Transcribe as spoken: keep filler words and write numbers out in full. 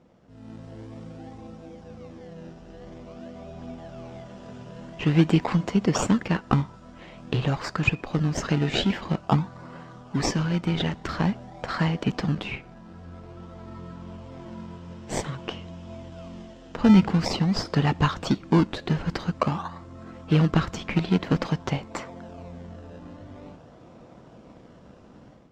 Je vais décompter de cinq à un, et lorsque je prononcerai le chiffre un, vous serez déjà très très détendu. cinq. Prenez conscience de la partie haute de votre corps, et en particulier de votre tête.